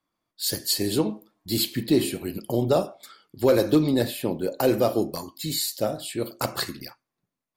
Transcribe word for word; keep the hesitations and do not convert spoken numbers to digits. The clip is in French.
Cette saison, disputée sur une Honda, voit la domination de Álvaro Bautista sur Aprilia.